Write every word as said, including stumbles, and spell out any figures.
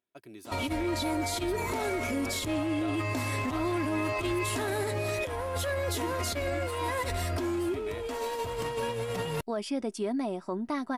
啊，肯定是。人间清欢可期，落落冰川，流转这千年。我社的绝美红大褂。